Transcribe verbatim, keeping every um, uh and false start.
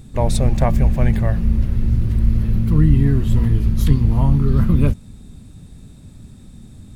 Also in Top Fuel and Funny Car. Three years, I mean, does it seem longer? I mean, that's